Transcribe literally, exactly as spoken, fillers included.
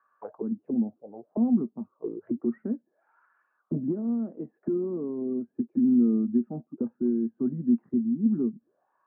la coalition dans son ensemble, par euh, ricochet, ou bien est-ce que euh, c'est une défense tout à fait solide et crédible